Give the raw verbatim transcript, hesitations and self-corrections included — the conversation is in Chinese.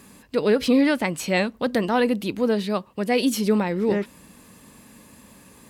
就我就平时就攒钱，我等到了一个底部的时候，我再一起就买入。